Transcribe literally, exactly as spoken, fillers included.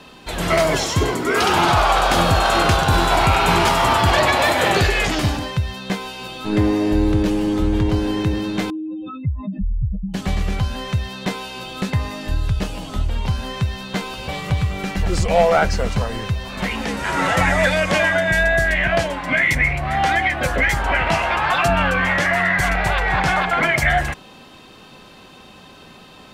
This is all access right here. Good, baby! Oh, baby! Look at the big fella!